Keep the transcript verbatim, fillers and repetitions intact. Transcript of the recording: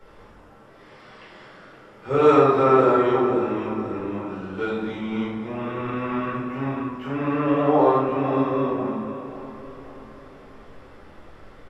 هذا يوم الذي كنتم توعدون